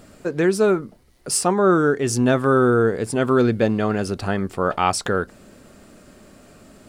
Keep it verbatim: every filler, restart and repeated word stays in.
There's a summer is never it's never really been known as a time for Oscar